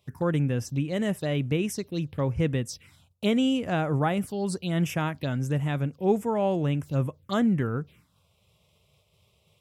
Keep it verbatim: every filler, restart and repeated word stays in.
recording this, the N F A basically prohibits any uh, rifles and shotguns that have an overall length of under